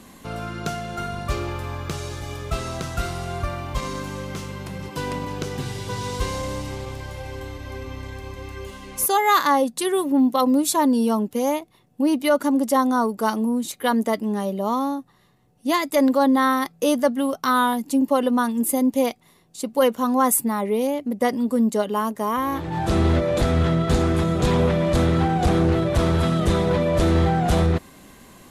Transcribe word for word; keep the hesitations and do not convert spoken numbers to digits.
စောရအိုင်ကျရုဂုံပေါမြူရှာနီယောင်ဖဲငွေပြောခမ်ကကြငါဥကငူစကရမ်ဒတ်ငိုင်လောยะจันกอนา เอ ดับเบิลยู อาร์ จิงพอลมังอินเซนเพชิป่วยพังวาสนาเรมดัดงุนจอลากา